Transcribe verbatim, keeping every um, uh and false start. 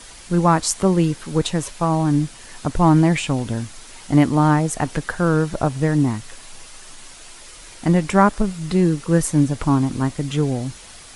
We watch the leaf which has fallen upon their shoulder, and it lies at the curve of their neck. And a drop of dew glistens upon it like a jewel.